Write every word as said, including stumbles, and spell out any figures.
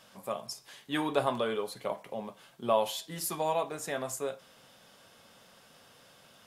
konferens? Jo, det handlar ju då såklart om Lars Isovara, den senaste